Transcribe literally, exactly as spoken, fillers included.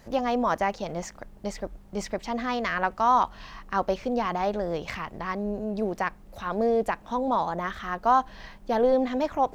ยังไงหมอจะเขียน description ให้นะแล้วก็เอาไปขึ้นยาได้เลยค่ะด้านอยู่จากขวามือจากห้องหมอนะคะก็อย่าลืมทำให้ครบ